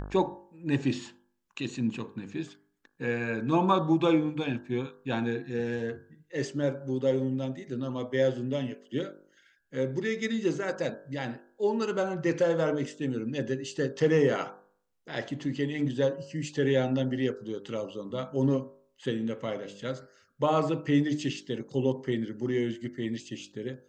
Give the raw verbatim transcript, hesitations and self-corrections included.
Çok nefis. Kesin çok nefis. Ee, normal buğday unundan yapıyor. Yani e, esmer buğday unundan değil de normal beyaz undan yapılıyor. Ee, buraya gelince zaten yani onları ben hani detay vermek istemiyorum. Nedir? İşte tereyağı. Belki Türkiye'nin en güzel iki üç tereyağından biri yapılıyor Trabzon'da. Onu seninle paylaşacağız. Bazı peynir çeşitleri, kolot peyniri, buraya özgü peynir çeşitleri.